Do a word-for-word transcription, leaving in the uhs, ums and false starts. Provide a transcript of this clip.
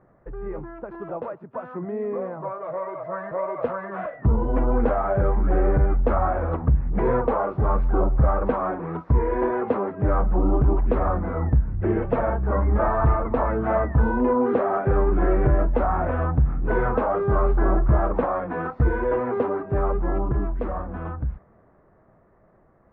Так что давайте пошумим. Гуляем, летаем, не важно, что в кармане. Сегодня буду пьяным, и это нормально. Гуляем, летаем, не важно, что в кармане. Сегодня буду пьяным.